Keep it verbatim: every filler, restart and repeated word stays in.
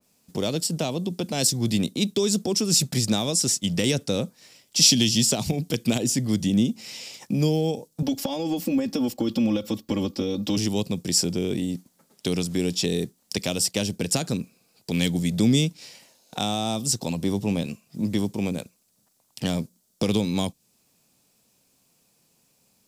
порядък се дава до петнайсет години. И той започва да си признава с идеята, че ще лежи само петнайсет години, но буквално в момента, в който му лепват първата доживотна присъда и той разбира, че е, така да се каже, прецакан по негови думи, а, закона бива променен. Бива променен. А, пардон, малко